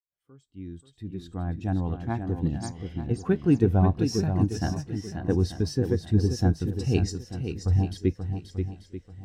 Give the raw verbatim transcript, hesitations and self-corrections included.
Used to describe general attractiveness, it quickly developed a second sense that was specific to the sense of taste, perhaps because